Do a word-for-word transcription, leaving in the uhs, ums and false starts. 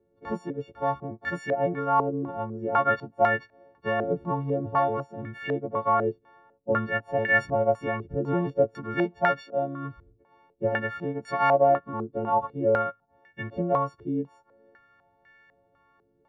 Chrissy gesprochen, Chrissy eingeladen. Ähm, sie arbeitet seit der Eröffnung hier im Haus im Pflegebereich und erzählt erstmal, was sie eigentlich persönlich dazu bewegt hat, ähm, ja, in der Pflege zu arbeiten und dann auch hier im Kinderhospiz.